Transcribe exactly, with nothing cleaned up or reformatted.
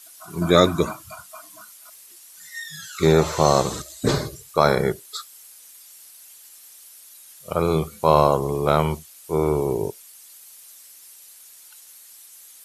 jug, K for kite, L for lamp,